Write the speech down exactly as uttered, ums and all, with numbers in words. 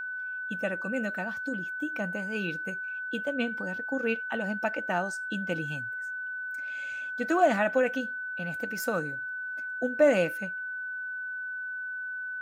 Y te recomiendo que hagas tu listica antes de irte y también puedes recurrir a los empaquetados inteligentes. Yo te voy a dejar por aquí, en este episodio, un P D F